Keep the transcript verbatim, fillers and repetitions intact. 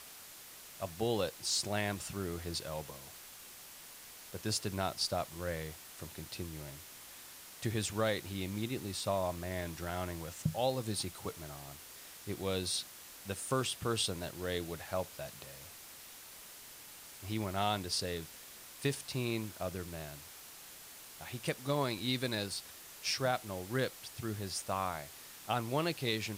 A bullet slammed through his elbow. But this did not stop Ray from continuing. To his right, he immediately saw a man drowning with all of his equipment on. It was the first person that Ray would help that day. He went on to save fifteen other men. Now, he kept going even as shrapnel ripped through his thigh. On one occasion,